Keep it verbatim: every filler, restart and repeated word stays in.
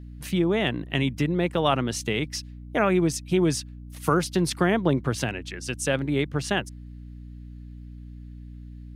few in, and he didn't make a lot of mistakes. You know, he was he was first in scrambling percentages at seventy-eight percent.